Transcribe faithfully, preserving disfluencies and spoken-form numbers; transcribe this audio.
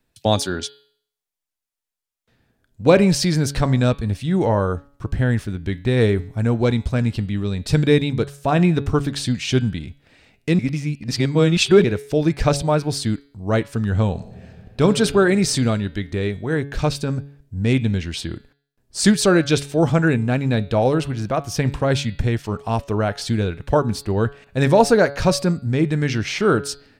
Sponsors. Wedding season is coming up, and if you are preparing for the big day, I know wedding planning can be really intimidating, but finding the perfect suit shouldn't be. In easy, get a fully customizable suit right from your home. Don't just wear any suit on your big day, wear a custom made-to-measure suit. Suits start at just four hundred ninety-nine dollars, which is about the same price you'd pay for an off-the-rack suit at a department store. And they've also got custom made-to-measure shirts